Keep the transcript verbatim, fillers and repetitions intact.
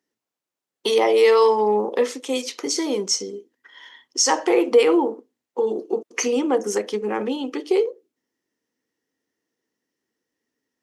E aí eu, eu fiquei tipo, gente, já perdeu o, o clímax aqui pra mim? Porque